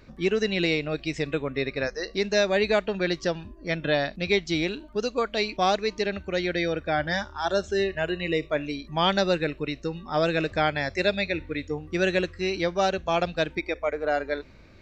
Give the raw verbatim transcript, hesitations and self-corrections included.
இறுதி நிலையை நோக்கி சென்று கொண்டிருக்கிறது. இந்த வழிகாட்டும் வெளிச்சம் என்ற நிகழ்ச்சியில் புதுக்கோட்டை பார்வை திறன் குறையுடையோருக்கான அரசு நடுநிலை பள்ளி மாணவர்கள் குறித்தும் அவர்களுக்கான திறமைகள் குறித்தும் இவர்களுக்கு எவ்வாறு பாடம் கற்பிக்கப்படுகிறார்கள்,